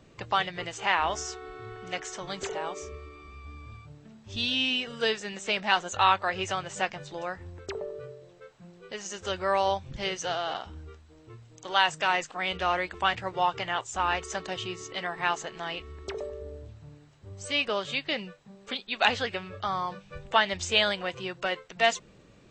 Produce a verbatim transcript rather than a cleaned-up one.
You can find him in his house, next to Link's house. He lives in the same house as Aqua. He's on the second floor. This is the girl, his, uh, the last guy's granddaughter. You can find her walking outside. Sometimes she's in her house at night. Seagulls, you can, you actually can, um, find them sailing with you, but the best